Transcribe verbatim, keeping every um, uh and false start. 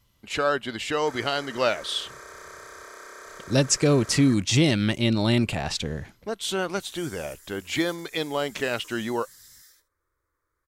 In charge of the show behind the glass. Let's go to Jim in Lancaster. Let's uh, let's do that. Uh, Jim in Lancaster, you are